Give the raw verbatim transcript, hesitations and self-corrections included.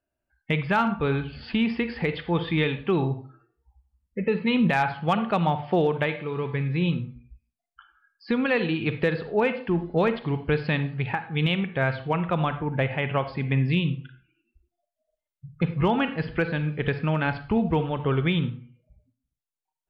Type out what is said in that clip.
Example C six H four C l two. It is named as one comma four dichlorobenzene. Similarly, if there is O H two O H group present, we, we name it as one comma two dihydroxybenzene. If bromine is present, it is known as two bromotoluene.